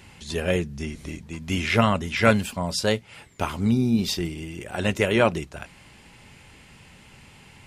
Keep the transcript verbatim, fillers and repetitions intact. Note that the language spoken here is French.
je dirais, des, des, des, des gens, des jeunes Français parmi ces, à l'intérieur des terres.